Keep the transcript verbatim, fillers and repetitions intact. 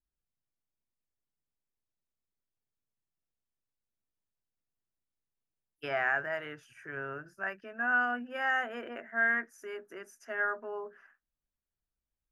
Yeah, that is true. It's like, you know, yeah, it, it hurts. It's it's terrible.